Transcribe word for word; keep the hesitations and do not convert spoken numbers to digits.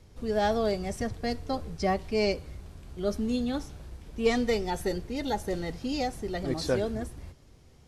Cuidado en ese aspecto, ya que los niños tienden a sentir las energías y las emociones. Exacto.